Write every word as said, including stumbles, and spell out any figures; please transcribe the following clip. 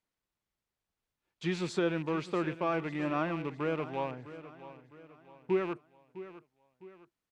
Jesus said in verse thirty-five again, I am the bread of life. Whoever, whoever, whoever